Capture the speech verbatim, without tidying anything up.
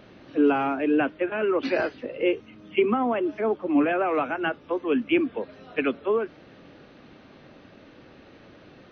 la, el lateral, o sea, eh, Simao ha entrado como le ha dado la gana todo el tiempo, pero todo el